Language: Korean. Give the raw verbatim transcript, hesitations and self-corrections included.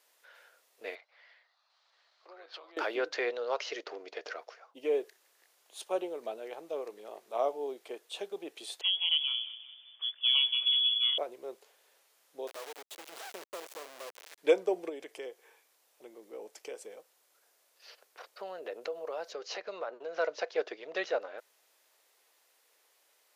네. 다이어트에는 확실히 도움이 되더라고요. 이게 스파링을 만약에 한다 그러면 나하고 이렇게 체급이 비슷해 아니면 뭐 나보고 랜덤으로 이렇게 하는 건가요? 어떻게 하세요? 보통은 랜덤으로 하죠. 체급 맞는 사람 찾기가 되게 힘들잖아요.